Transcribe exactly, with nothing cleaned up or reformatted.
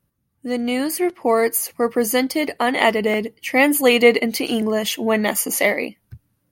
The news reports were presented unedited, translated into English when necessary.